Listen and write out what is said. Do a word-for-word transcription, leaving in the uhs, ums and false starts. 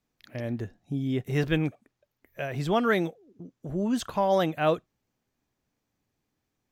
And he has been, uh, he's wondering who's calling out